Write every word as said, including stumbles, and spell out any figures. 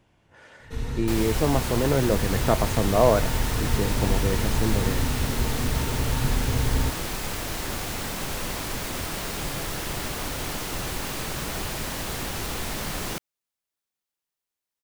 Y eso más o menos es lo que me está pasando ahora. Y que como que está haciendo que...